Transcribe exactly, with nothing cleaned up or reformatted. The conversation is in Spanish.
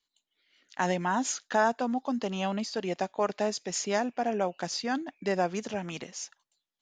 Además, cada tomo contenía una historieta corta especial para la ocasión de David Ramírez.